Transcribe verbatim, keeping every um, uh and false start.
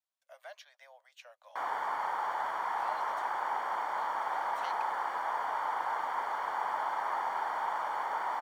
Eventually, they will reach our goal.